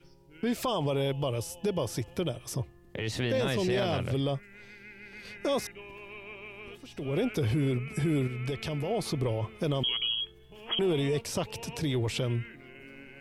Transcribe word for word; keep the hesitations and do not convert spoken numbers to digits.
Fy fan vad det bara, det bara sitter där alltså. Är det svinnice? Det är en sån jävla... Jag förstår inte hur, hur det kan vara så bra. En annan... Nu är det ju exakt tre år sedan